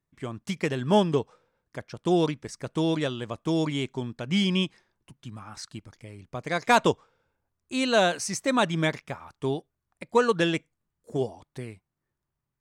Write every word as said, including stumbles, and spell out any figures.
più antiche del mondo, cacciatori, pescatori, allevatori e contadini, tutti maschi perché il patriarcato. Il sistema di mercato è quello delle quote.